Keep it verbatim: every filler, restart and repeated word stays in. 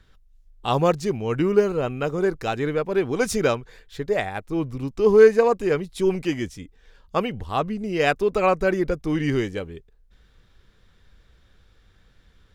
আমার যে মডিউলার রান্নাঘরের কাজের ব্যাপারে বলেছিলাম সেটা এত দ্রুত হয়ে যাওয়াতে আমি চমকে গেছি! আমি ভাবিনি এত তাড়াতাড়ি এটা তৈরি হয়ে যাবে!